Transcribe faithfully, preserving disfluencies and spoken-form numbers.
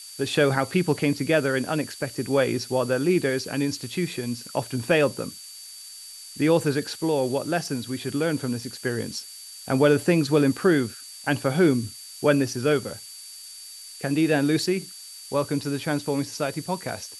that show how people came together in unexpected ways while their leaders and institutions often failed them. The authors explore what lessons we should learn from this experience and whether things will improve, and for whom, when this is over. Candida and Lucy, welcome to the Transforming Society podcast.